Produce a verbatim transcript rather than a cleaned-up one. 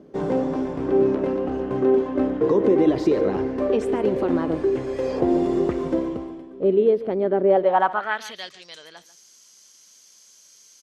COPE de la Sierra. Estar informado. El I E S Cañada Real de Galapagar será el primero de las...